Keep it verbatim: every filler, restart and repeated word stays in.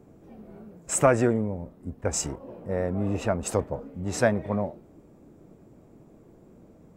スタジオにも行ったし、えー、ミュージシャンの人と実際にこの